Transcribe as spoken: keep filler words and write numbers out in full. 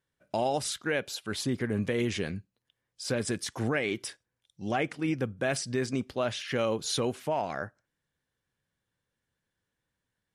all scripts for Secret Invasion, says it's great, likely the best Disney Plus show so far.